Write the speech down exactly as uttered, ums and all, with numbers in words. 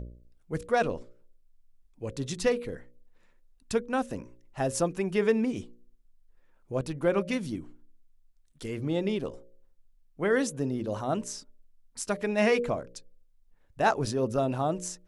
With Gretel. What did you take her? Took nothing, had something given me. What did Gretel give you? Gave me a needle. Where is the needle, Hans? Stuck in the hay cart. That was ill done, Hans.